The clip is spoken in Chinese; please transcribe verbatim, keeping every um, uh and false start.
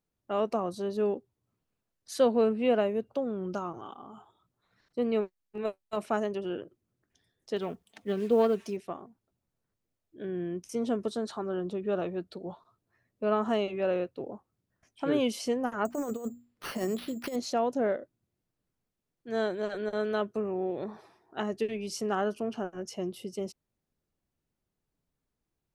然后导致就社会越来越动荡啊。就你有没有发现，就是这种人多的地方，嗯，精神不正常的人就越来越多，流浪汉也越来越多。他们与其拿这么多钱去建 shelter， 那那那那不如，哎，就与其拿着中产的钱去建。